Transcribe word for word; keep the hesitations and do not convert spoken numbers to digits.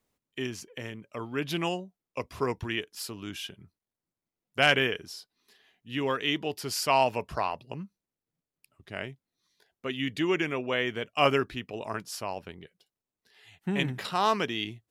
is an original, appropriate solution. That is, you are able to solve a problem, okay? But you do it in a way that other people aren't solving it. Hmm. And comedy